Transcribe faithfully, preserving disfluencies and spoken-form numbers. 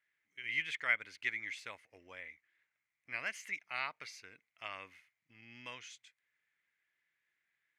You describe it as giving yourself away. Now, that's the opposite of most